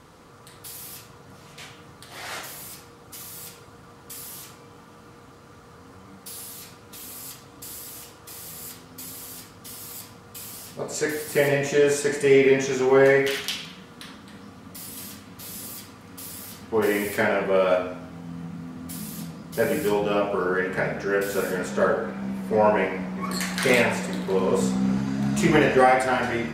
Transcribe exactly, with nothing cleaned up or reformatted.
About six to ten inches, six to eight inches away. Avoid any kind of uh, heavy buildup or any kind of drips that are going to start forming if your can's too close. Two minute dry time.